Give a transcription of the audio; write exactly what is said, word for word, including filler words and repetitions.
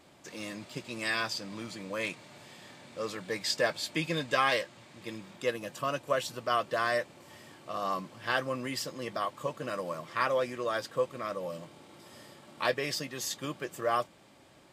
in kicking ass and losing weight. Those are big steps. Speaking of diet, I'm getting a ton of questions about diet. Um, had one recently about coconut oil. How do I utilize coconut oil? I basically just scoop it throughout